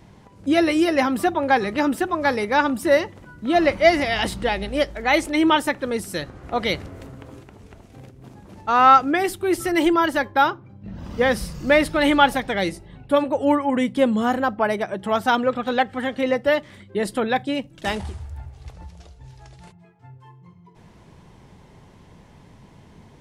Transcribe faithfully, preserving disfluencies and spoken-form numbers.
ये ले ये ले हमसे पंगा लेगा, हमसे पंगा लेगा हमसे। ये ले एश ड्रैगन। ये गाइस नहीं मार सकते मैं इससे। ओके आ, मैं इसको इससे नहीं मार सकता। यस मैं इसको नहीं मार सकता गाइस, तो हमको उड़ उड़ी के मारना पड़ेगा। थोड़ा सा हम लोग थोड़ा सा लक पोशन खेल लेते हैं। यस तो लकी थैंक यू।